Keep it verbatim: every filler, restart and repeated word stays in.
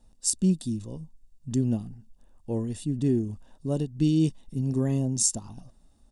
Speak evil, do none, or if you do, let it be in grand style.